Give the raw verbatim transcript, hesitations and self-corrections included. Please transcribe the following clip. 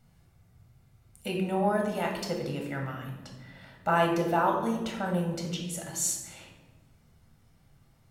Ignore the activity of your mind by devoutly turning to Jesus.